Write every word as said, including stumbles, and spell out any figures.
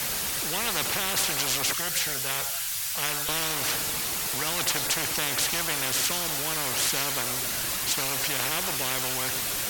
One of the passages of Scripture that I love relative to Thanksgiving is Psalm one oh seven. So if you have a Bible with